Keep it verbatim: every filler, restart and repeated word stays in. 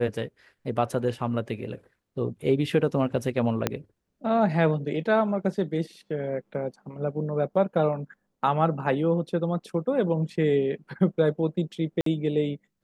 হয়ে যায় এই বাচ্চাদের সামলাতে গেলে। তো এই বিষয়টা তোমার কাছে কেমন লাগে? আহ হ্যাঁ বন্ধু, এটা আমার কাছে বেশ আহ, একটা ঝামেলাপূর্ণ ব্যাপার। কারণ আমার ভাইও হচ্ছে তোমার ছোট, এবং সে প্রায় প্রতি ট্রিপেই গেলেই